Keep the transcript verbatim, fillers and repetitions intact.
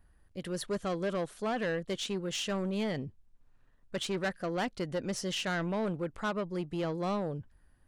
It was with a little flutter that she was shown in, but she recollected that Missus Charmon would probably be alone,